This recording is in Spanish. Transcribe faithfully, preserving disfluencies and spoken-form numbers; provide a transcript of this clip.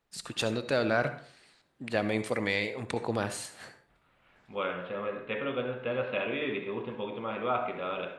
Escuchándote hablar, ya me informé un poco más. Bueno, che, te espero que te haya servido y que te guste un poquito más el básquet ahora.